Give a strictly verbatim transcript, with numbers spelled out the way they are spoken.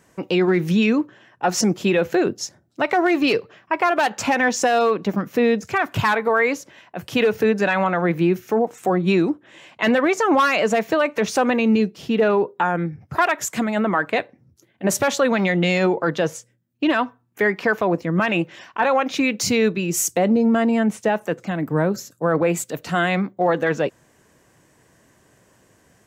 a review of some keto foods. Like a review. I got about ten or so different foods, kind of categories of keto foods that I want to review for, for you. And the reason why is I feel like there's so many new keto um, products coming on the market. And especially when you're new or just, you know, very careful with your money. I don't want you to be spending money on stuff that's kind of gross or a waste of time, or there's a